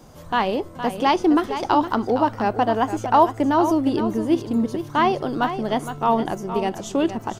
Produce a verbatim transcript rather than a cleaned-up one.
frei. Das gleiche mache ich auch am Oberkörper, da lasse ich auch genauso wie im Gesicht die Mitte frei und mache den Rest braun, also die ganze Schulter verteilt.